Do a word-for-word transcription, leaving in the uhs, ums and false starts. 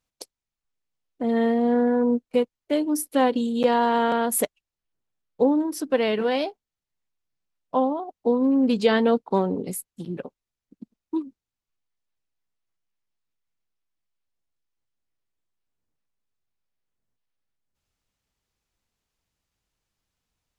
Em, ¿qué te gustaría ser? ¿Un superhéroe o un villano con estilo?